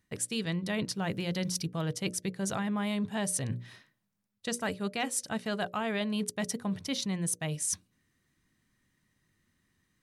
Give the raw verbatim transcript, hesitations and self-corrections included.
like Stephen, don't like the identity politics because I am my own person. Just like your guest, I feel that Aira needs better competition in the space.